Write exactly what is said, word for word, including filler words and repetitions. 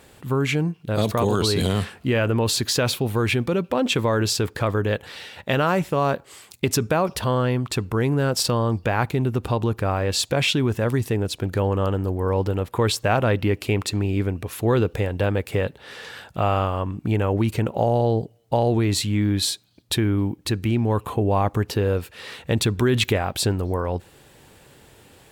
version. That's of probably, course, yeah. yeah, the most successful version, but a bunch of artists have covered it. And I thought it's about time to bring that song back into the public eye, especially with everything that's been going on in the world. And of course, that idea came to me even before the pandemic hit. Um, you know, we can all always use to to be more cooperative and to bridge gaps in the world.